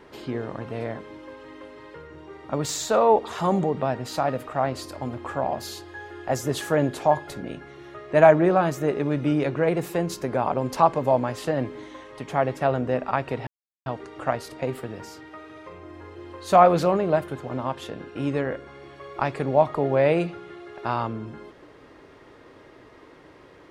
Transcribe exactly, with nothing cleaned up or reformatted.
here or there. I was so humbled by the sight of Christ on the cross as this friend talked to me that I realized that it would be a great offense to God, on top of all my sin, to try to tell Him that I could help Christ pay for this. So I was only left with one option. Either I could walk away um,